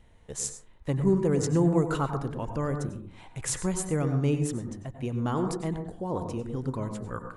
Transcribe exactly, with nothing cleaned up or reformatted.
than whom there is no more competent authority, expressed their amazement at the amount and quality of Hildegard's work.